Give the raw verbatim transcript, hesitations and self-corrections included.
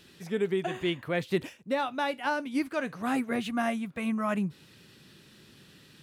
It's going to be the big question. Now, mate, um, you've got a great resume. You've been writing